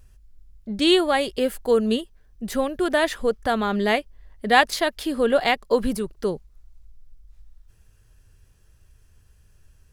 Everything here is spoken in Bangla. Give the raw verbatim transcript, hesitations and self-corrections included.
ডিওয়াইএফ কর্মী ঝন্টু দাস হত্যা মামলায় রাজসাক্ষী হল এক অভিযুক্ত